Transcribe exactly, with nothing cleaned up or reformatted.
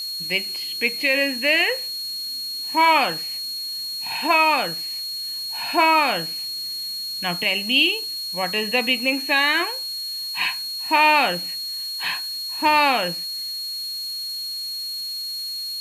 Which picture is this? Horse. Horse. Horse. Now tell me, what is the beginning sound? Horse. Horse.